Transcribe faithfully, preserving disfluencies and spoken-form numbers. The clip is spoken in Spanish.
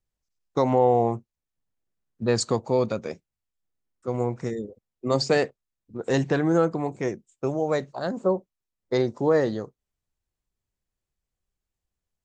como descocótate, como que, no sé, el término es como que tú mueves tanto el cuello